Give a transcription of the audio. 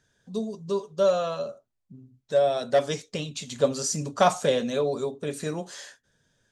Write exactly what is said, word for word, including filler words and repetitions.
do, do- da, da, da vertente, digamos assim, do café, né? Eu, eu prefiro